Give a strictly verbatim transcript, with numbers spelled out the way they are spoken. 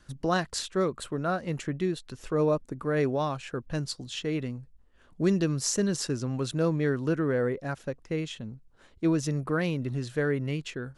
Black strokes were not introduced to throw up the gray wash or penciled shading. Wyndham's cynicism was no mere literary affectation. It was ingrained in his very nature.